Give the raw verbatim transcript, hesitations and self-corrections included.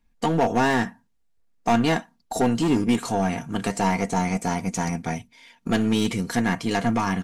ต้องบอกว่าตอนเนี้ยคนที่ถือบิตคอยอ่ะมันกระจายกระจายกระจายกระจายกันไปมันมีถึงขนาดที่รัฐบาล